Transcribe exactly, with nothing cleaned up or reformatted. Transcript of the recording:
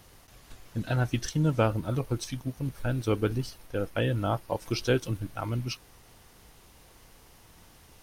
In einer Vitrine waren alle Holzfiguren fein säuberlich der Reihe nach aufgestellt und mit Namen beschrieben.